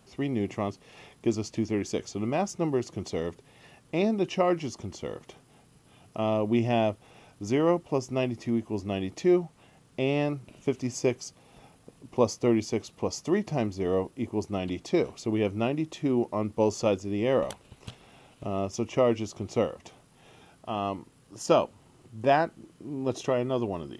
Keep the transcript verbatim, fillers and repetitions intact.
three neutrons, gives us two thirty-six. So the mass number is conserved, and the charge is conserved. Uh, we have zero plus ninety-two equals ninety-two, and fifty-six plus thirty-six plus three times zero equals ninety-two. So we have ninety-two on both sides of the arrow. Uh, so charge is conserved. Um, so that, let's try another one of these.